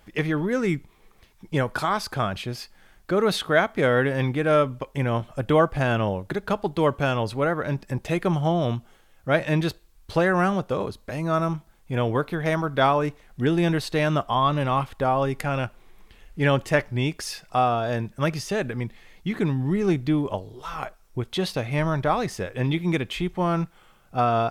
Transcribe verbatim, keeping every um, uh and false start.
If you're really, you know, cost conscious, go to a scrapyard and get a, you know, a door panel, get a couple door panels, whatever, and, and take them home, right? And just play around with those, bang on them, you know, work your hammer dolly, really understand the on and off dolly kind of, you know, techniques. Uh, and, and like you said, I mean, you can really do a lot with just a hammer and dolly set, and you can get a cheap one uh,